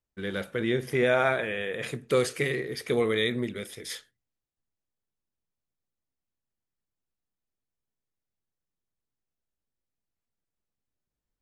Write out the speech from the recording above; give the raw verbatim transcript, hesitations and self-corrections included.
La experiencia, eh, Egipto es que, es que volvería a ir mil veces.